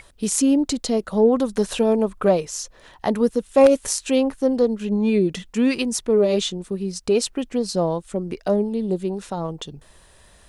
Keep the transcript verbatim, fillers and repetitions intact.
He seemed to take hold of the throne of grace, and with a faith strengthened and renewed, drew inspiration for his desperate resolve from the only living fountain.